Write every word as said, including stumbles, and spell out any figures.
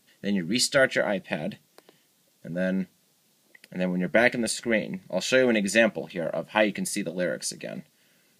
Then you restart your iPad, and then and then when you're back in the screen, I'll show you an example here of how you can see the lyrics again.